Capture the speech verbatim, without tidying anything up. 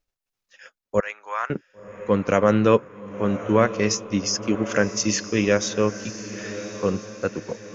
Oraingoan, kontrabando kontuak ez dizkigu Frantzisko irazokik kontatuko.